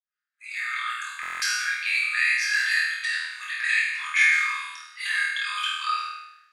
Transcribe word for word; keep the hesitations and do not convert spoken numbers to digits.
gateways that head to Winnipeg, Montreal, and Ottawa.